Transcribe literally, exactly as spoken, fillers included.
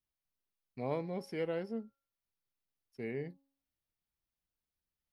No, no, sí era eso. Sí.